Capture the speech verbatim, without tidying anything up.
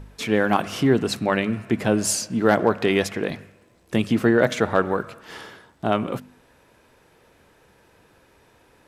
yesterday are not here this morning because you were at work day yesterday. Thank you for your extra hard work. Um,